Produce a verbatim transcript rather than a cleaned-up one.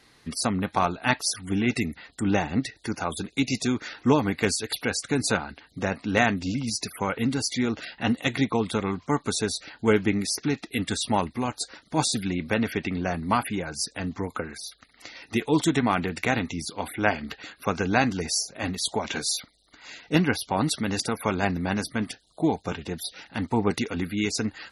In some Nepal acts relating to land, two thousand eighty-two, lawmakers expressed concern that land leased for industrial and agricultural purposes were being split into small plots, possibly benefiting land mafias and brokers. They also demanded guarantees of land for the landless and squatters. In response, Minister for Land Management, Cooperatives and Poverty Alleviation,